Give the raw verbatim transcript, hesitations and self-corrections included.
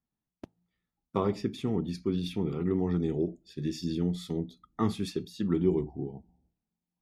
Par exception aux dispositions des règlements généraux, ces décisions sont insusceptibles de recours.